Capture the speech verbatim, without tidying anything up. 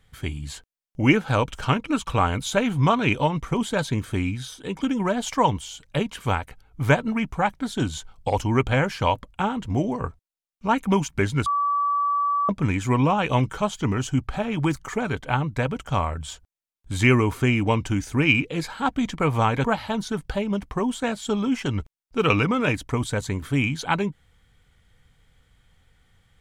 fees. We've helped countless clients save money on processing fees, including restaurants, H V A C, veterinary practices, auto repair shop, and more. Like most business companies rely on customers who pay with credit and debit cards. Zero Fee one two three is happy to provide a comprehensive payment process solution that eliminates processing fees and